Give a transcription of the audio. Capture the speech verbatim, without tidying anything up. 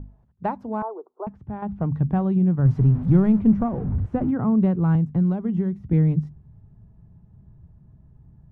That's why with FlexPath from Capella University, you're in control. Set your own deadlines and leverage your experience